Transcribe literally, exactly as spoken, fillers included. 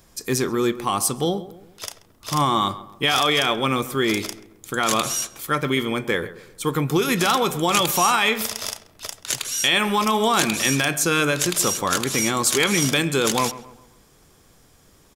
Is it really possible? Huh. Yeah, oh yeah, one oh three. Forgot about, forgot that we even went there. So we're completely done with one oh five and one oh one, and that's uh, that's it so far. Everything else, we haven't even been to one oh